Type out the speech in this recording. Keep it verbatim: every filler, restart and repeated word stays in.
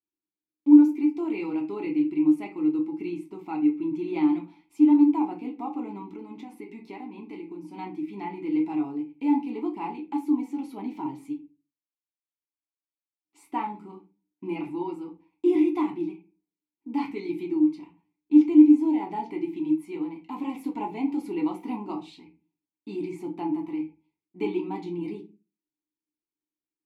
Uno scrittore e oratore del primo secolo dopo Cristo, Fabio Quintiliano, si lamentava che il popolo non pronunciasse più chiaramente le consonanti finali delle parole e anche le vocali assumessero suoni falsi. Stanco, nervoso, irritabile. Dategli fiducia. Il televisore ad alta definizione avrà il sopravvento sulle vostre angosce. Iris ottantatré, delle immagini ricche.